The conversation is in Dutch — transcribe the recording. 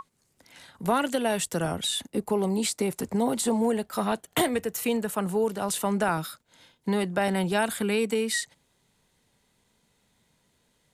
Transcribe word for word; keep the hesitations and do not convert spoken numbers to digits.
Waarde luisteraars, uw columnist heeft het nooit zo moeilijk gehad met het vinden van woorden als vandaag. Nu het bijna een jaar geleden is